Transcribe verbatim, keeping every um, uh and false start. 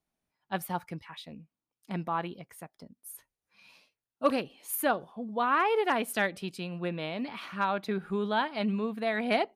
of self-compassion and body acceptance. Okay, so why did I start teaching women how to hula and move their hips?